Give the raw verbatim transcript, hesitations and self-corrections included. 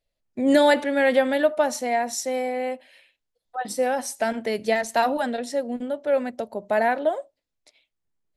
No, el primero ya me lo pasé hace, hace bastante. Ya estaba jugando el segundo, pero me tocó pararlo.